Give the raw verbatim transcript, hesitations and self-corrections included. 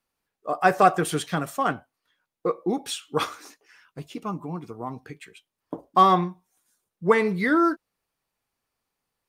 Uh, I thought this was kind of fun. Uh, oops. I keep on going to the wrong pictures. Um, when you're